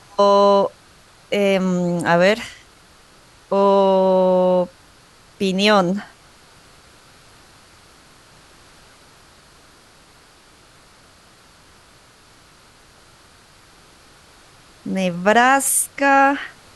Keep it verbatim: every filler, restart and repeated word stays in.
O, em, a ver, opinión. Nebraska.